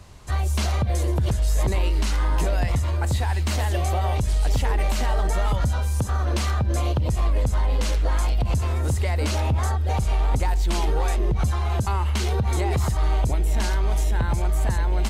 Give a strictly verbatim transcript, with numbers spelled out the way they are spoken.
Snake, good. I try to tell him both. I try to tell him both. Let's get it. I got you on what? Uh, yes. One time, one time, one time, one